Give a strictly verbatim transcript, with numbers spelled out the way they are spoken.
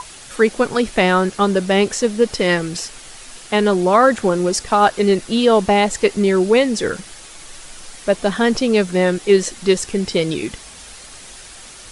frequently found on the banks of the Thames, and a large one was caught in an eel basket near Windsor, but the hunting of them is discontinued.